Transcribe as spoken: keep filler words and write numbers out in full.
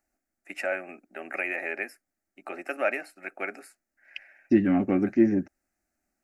ficha de un, de un rey de ajedrez y cositas varias, recuerdos. Sí, yo me acuerdo que hice